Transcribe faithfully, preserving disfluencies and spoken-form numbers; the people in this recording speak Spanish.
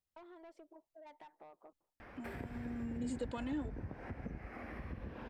trabajando así por fuera tampoco. Mm, ¿y si te pones